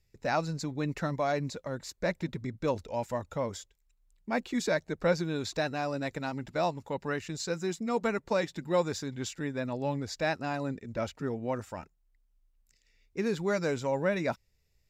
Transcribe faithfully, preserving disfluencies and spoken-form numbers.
Thousands of wind turbines are expected to be built off our coast. Mike Cusack, the president of Staten Island Economic Development Corporation, says there's no better place to grow this industry than along the Staten Island industrial waterfront. It is where there's already a